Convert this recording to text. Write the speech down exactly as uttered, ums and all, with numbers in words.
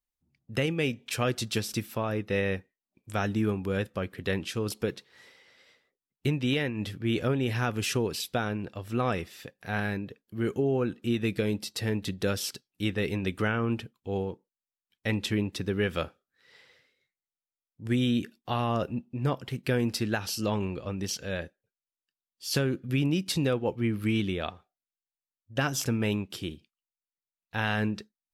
they may try to justify their value and worth by credentials, but in the end, we only have a short span of life, and we're all either going to turn to dust either in the ground or enter into the river. We are not going to last long on this earth. So we need to know what we really are. That's the main key. And